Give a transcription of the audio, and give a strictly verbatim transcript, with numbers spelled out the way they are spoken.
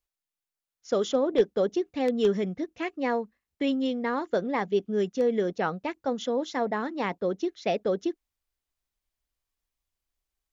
Xổ số được tổ chức theo nhiều hình thức khác nhau, tuy nhiên nó vẫn là việc người chơi lựa chọn các con số, sau đó nhà tổ chức sẽ tổ chức